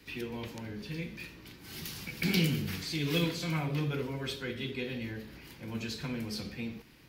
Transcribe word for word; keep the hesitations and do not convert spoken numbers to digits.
Peel off all your tape. See, a little, somehow a little bit of overspray did get in here, and we'll just come in with some paint.